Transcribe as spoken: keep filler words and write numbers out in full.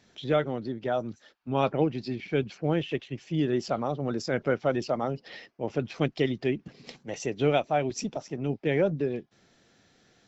plusieurs qui ont dit, regarde, moi, entre autres, j'ai dit, je fais du foin, je sacrifie les semences, on va laisser un peu faire des semences, on fait du foin de qualité. Mais c'est dur à faire aussi parce que nos périodes de,